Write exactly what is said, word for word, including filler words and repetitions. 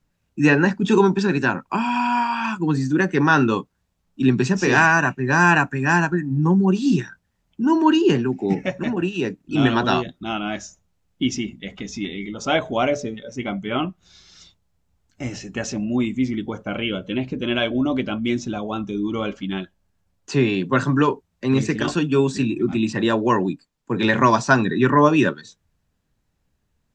Y de la nada escucho cómo empieza a gritar, ¡ah! Como si se estuviera quemando. Y le empecé a Sí. pegar, a pegar, a pegar, a pegar. No moría. No moría, el loco. No moría. Y No, me no mataba. moría. No, no, es. Y sí, es que sí, el que lo sabe jugar ese, ese campeón, eh, se te hace muy difícil y cuesta arriba. Tenés que tener alguno que también se la aguante duro al final. Sí, por ejemplo, en Porque ese si caso no, yo te usi- mal. utilizaría Warwick, porque le roba sangre. Yo roba vida, pues.